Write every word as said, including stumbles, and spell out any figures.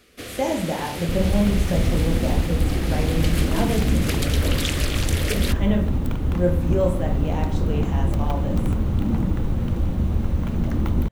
It says that, but then when you start to look at his writings and other things, it kind of reveals that he actually has all this